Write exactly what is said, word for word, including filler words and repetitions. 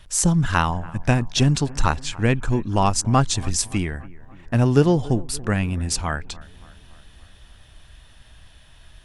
Somehow, at that gentle touch, Redcoat lost much of his fear, and a little hope sprang in his heart.